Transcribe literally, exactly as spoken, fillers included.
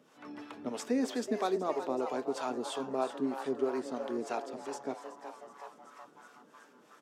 नमस्ते, एसबीएस नेपालीमा अब पालो भएको छ आज सोमबार दुई फेब्रुअरी सन् दुई हजार छब्बीस का